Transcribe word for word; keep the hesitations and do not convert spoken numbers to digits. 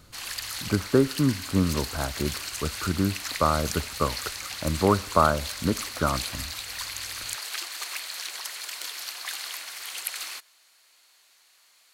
The station's jingle package was produced by Bespoke and voiced by Mitch Johnson.